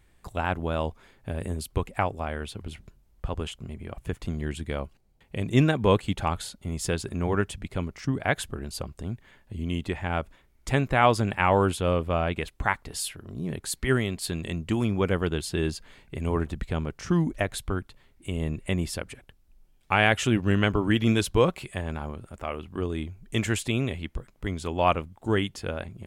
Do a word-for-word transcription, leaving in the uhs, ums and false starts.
Gladwell uh, in his book Outliers that was published maybe about fifteen years ago. And in that book, he talks and he says that in order to become a true expert in something, you need to have ten thousand hours of, uh, I guess, practice or you know, experience in, in doing whatever this is in order to become a true expert in any subject. I actually remember reading this book, and I, was, I thought it was really interesting. He br- brings a lot of great uh, you know,